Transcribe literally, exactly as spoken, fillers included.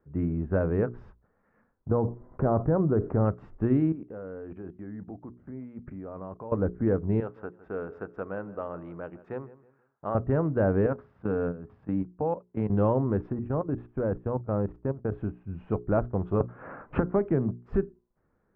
des averses. Donc, en termes de quantité, euh, je, il y a eu beaucoup de pluie, puis il y en a encore de la pluie à venir cette, cette semaine dans les maritimes. En termes d'averses, euh, c'est pas énorme, mais c'est le genre de situation quand un système fait sur, sur place comme ça. Chaque fois qu'il y a une petite